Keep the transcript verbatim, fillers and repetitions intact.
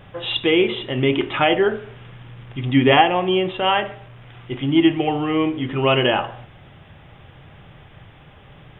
space and make it tighter, you can do that on the inside. If you needed more room, you can run it out.